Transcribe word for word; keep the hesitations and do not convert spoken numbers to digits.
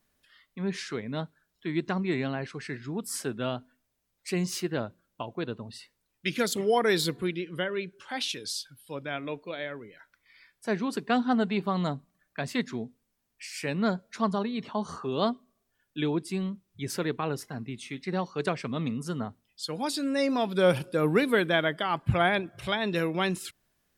因为水呢，对于当地的人来说是如此的珍惜的宝贵的东西。Because water is pretty very precious for that local area. 在如此干旱的地方呢，感谢主，神呢创造了一条河，流经以色列巴勒斯坦地区。这条河叫什么名字呢？ So what's the name of the the river that God planned planned went through?